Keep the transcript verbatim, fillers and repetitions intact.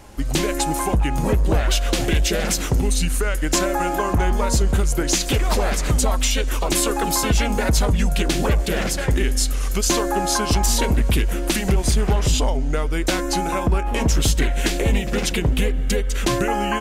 Next with fucking whiplash, bitch ass pussy faggots haven't learned their lesson cause they skip class. Talk shit on circumcision, that's how you get ripped ass. It's the Circumcision Syndicate. Females hear our song, now they actin' hella interested. Any bitch can get dicked, Billy